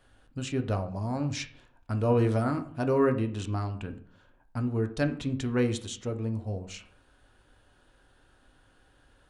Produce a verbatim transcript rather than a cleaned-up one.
Monsieur d'Almanche and Olivain had already dismounted, and were attempting to raise the struggling horse.